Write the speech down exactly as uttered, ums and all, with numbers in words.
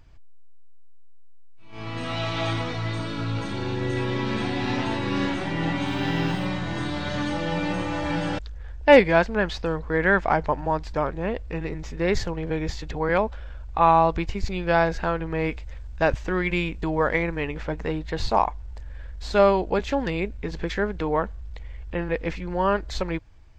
Hey guys, my name is Throne Creator of i bump mods dot net, and in today's Sony Vegas tutorial, I'll be teaching you guys how to make that three D door animating effect that you just saw. So what you'll need is a picture of a door, and if you want somebody